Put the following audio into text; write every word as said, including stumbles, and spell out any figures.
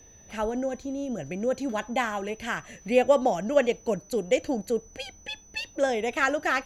เขาว่านวดที่นี่เหมือนเป็นนวดที่วัดดาวเลยค่ะเรียกว่าหมอนวดเนี่ยกดจุดได้ถูกจุดปิ๊บปิ๊บปิ๊บเลยนะคะลูกค้า